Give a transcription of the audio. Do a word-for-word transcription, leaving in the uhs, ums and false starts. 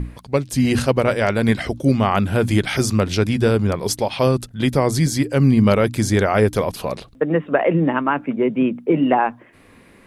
أقبلت خبر إعلان الحكومة عن هذه الحزمة الجديدة من الإصلاحات لتعزيز أمن مراكز رعاية الأطفال. بالنسبة لنا ما في جديد إلا